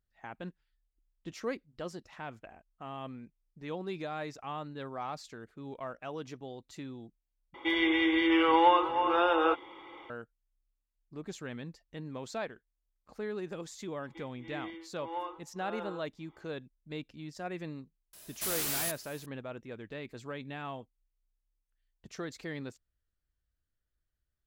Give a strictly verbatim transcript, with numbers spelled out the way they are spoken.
happen. Detroit doesn't have that. Um, the only guys on their roster who are eligible to are Lucas Raymond and Mo Sider. Clearly, those two aren't going down. So it's not even like you could make. It's not even Detroit. And I asked Yzerman about it the other day because right now, Detroit's carrying the